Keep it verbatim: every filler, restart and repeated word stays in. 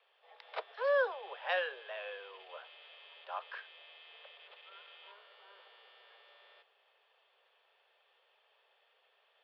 Oh, hello, Doc.